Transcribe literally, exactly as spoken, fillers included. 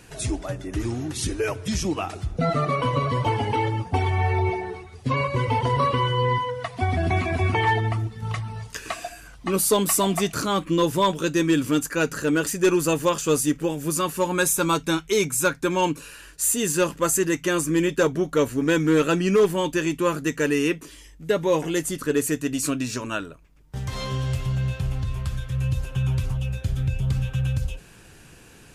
Sur MyMéléo, c'est l'heure du journal. Nous sommes samedi trente novembre deux mille vingt-quatre. Merci de nous avoir choisis pour vous informer ce matin exactement six heures passées de quinze minutes à Bukavu, même heure à Minova en territoire décalé. D'abord, les titres de cette édition du journal.